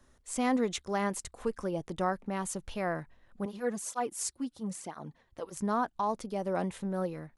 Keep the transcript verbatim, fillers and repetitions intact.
Sandridge glanced quickly at the dark mass of pear when he heard a slight squeaking sound that was not altogether unfamiliar.